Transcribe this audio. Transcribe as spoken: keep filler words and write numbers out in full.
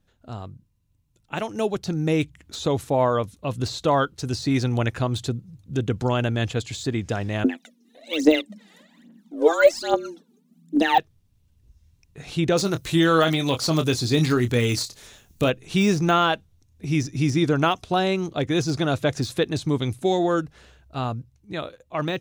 Um, I don't know what to make so far of, of the start to the season when it comes to the De Bruyne-Manchester City dynamic. Is it worrisome that he doesn't appear, I mean, look, some of this is injury-based, but he's not, he's he's either not playing, like this is going to affect his fitness moving forward. Um, you know, are